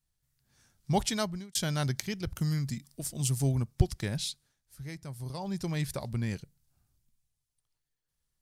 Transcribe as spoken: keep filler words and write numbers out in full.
Mocht je nou benieuwd zijn naar de GridLab community of onze volgende podcast, vergeet dan vooral niet om even te abonneren.